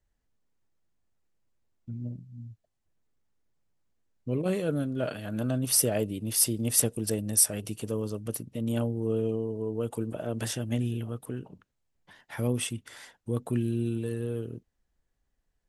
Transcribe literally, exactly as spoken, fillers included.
مم. والله انا لا، يعني انا نفسي عادي، نفسي نفسي اكل زي الناس عادي كده واظبط الدنيا و... واكل بقى بشاميل، واكل حواوشي، واكل